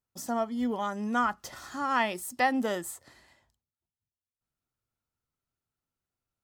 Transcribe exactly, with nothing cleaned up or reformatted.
Some of you are not high spenders.